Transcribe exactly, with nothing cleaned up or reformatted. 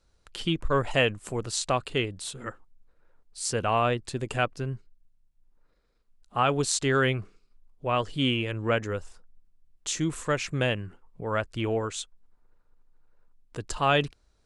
"Keep her head for the stockade, sir," said I to the captain. I was steering, while he and Redruth, two fresh men, were at the oars. The tide